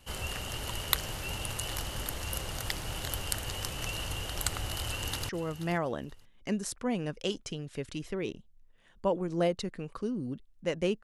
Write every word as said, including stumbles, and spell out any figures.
Shore of Maryland in the spring of eighteen fifty-three, but were led to conclude that they